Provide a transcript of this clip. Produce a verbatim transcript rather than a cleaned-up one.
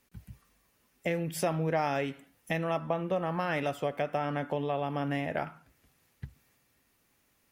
È un samurai e non abbandona mai la sua katana con la lama nera.